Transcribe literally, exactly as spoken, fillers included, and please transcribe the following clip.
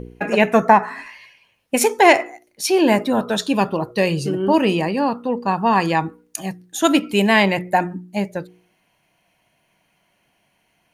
Ja, tota, ja sitten me silleen, että joo, että olisi kiva tulla töihin sinne mm. Poriin ja joo, tulkaa vaan. Ja, ja sovittiin näin, että, että